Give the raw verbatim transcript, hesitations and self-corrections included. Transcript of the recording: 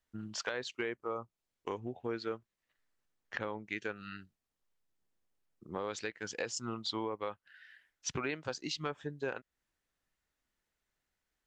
ein Skyscraper oder Hochhäuser. Kaum geht dann mal was Leckeres essen und so, aber das Problem, was ich immer finde,